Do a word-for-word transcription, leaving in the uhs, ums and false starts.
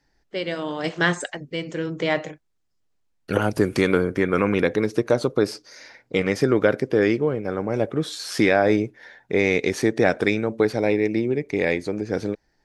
pero es más dentro de un teatro. Ah, te entiendo, te entiendo. No, mira que en este caso, pues, en ese lugar que te digo, en la Loma de la Cruz, sí hay eh, ese teatrino, pues, al aire libre, que ahí es donde se hacen